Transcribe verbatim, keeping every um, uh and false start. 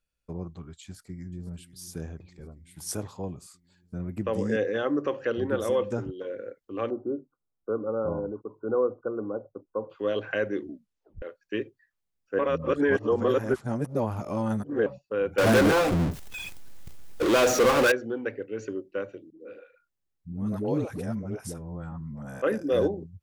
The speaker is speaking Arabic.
برضه التشيز كيك دي مش بالسهل كده، مش بالسهل خالص. ده انا بجيب طب يا دقيق يا عم، طب خلينا واجيب الاول في زبده. ال في الهاني كيك. فاهم، انا اه، يعني كنت ناوي اتكلم معاك في الطبخ شويه الحادق ومش عارف ايه. فعرضني ان هم لازم فهمتنا وه... اه انا تعملها. لا الصراحه انا عايز منك الريسيبي بتاعت ال- ما انا بقول لك يا عم الموز ده. لسه هو يا عم. طيب ما آه، اقول.